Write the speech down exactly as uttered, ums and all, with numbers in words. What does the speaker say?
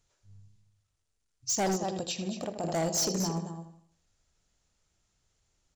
Салют, почему пропадает сигнал?